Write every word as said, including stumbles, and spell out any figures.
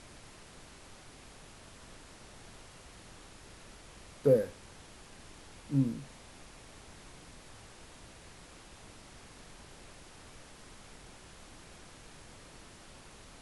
对，嗯，